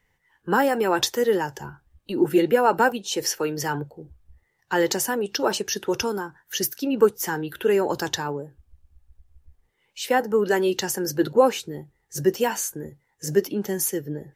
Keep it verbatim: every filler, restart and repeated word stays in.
Maja miała cztery lata i uwielbiała bawić się w swoim zamku, ale czasami czuła się przytłoczona wszystkimi bodźcami, które ją otaczały. Świat był dla niej czasem zbyt głośny, zbyt jasny, zbyt intensywny.